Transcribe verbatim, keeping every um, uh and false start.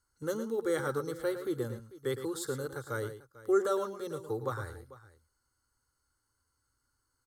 नों बबे हादरनिफ्राय फैदों बेखौ सोनो थाखाय पुल डाउन मेनुखौ बाहाय।